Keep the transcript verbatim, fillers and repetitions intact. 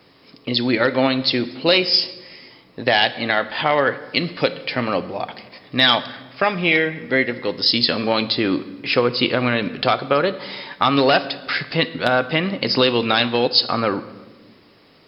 is we are going to place that in our power input terminal block. Now, from here, very difficult to see, so I'm going to show it to you. I'm going to talk about it. On the left pin, uh, pin it's labeled nine volts. On the